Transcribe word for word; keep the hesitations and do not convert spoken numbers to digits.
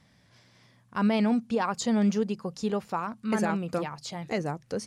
A me non piace, non giudico chi lo fa, ma esatto, non mi piace. Esatto, sì.